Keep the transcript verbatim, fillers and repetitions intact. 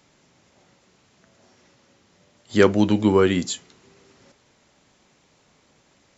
я буду говорить